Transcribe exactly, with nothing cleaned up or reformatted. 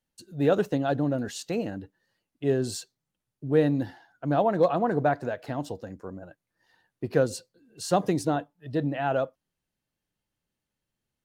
the other thing I don't understand is when, I mean, I want to go, I want to go back to that council thing for a minute, because something's not, it didn't add up